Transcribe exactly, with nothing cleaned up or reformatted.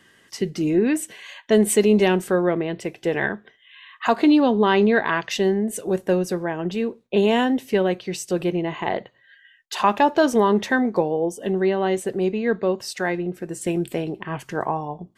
to-dos than sitting down for a romantic dinner? How can you align your actions with those around you and feel like you're still getting ahead? Talk out those long-term goals and realize that maybe you're both striving for the same thing after all.